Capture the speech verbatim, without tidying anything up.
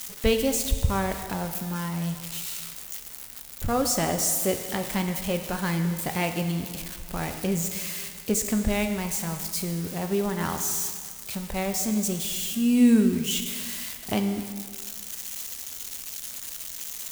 biggest part of my process that I kind of hid behind the agony part is is comparing myself to everyone else. Comparison is a huge and